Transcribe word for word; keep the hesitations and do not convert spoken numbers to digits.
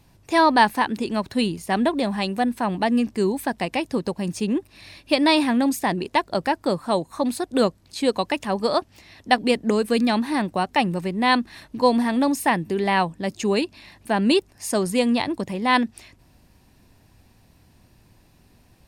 Theo bà Phạm Thị Ngọc Thủy, Giám đốc điều hành Văn phòng Ban Nghiên cứu và Cải cách Thủ tục Hành chính, hiện nay hàng nông sản bị tắc ở các cửa khẩu không xuất được, chưa có cách tháo gỡ. Đặc biệt đối với nhóm hàng quá cảnh vào Việt Nam, gồm hàng nông sản từ Lào là chuối và mít, sầu riêng nhãn của Thái Lan.